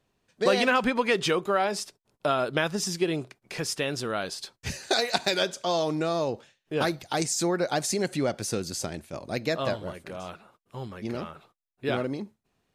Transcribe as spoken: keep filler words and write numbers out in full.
Man. Like, you know how people get Jokerized? Uh, Mathis is getting Costanzarized. I, I, that's oh no. Yeah. I I sort of I've seen a few episodes of Seinfeld. I get that. Oh my reference. god. Oh my you god. Know? Yeah. You know what I mean?